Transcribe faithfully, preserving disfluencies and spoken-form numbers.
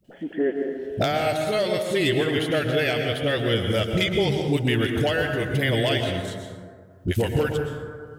Uh, so let's see, where do we start today? I'm going to start with uh, people would be required to obtain a license before purchase.